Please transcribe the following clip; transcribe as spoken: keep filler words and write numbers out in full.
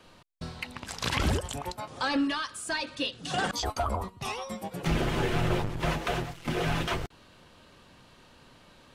I'm not psychic.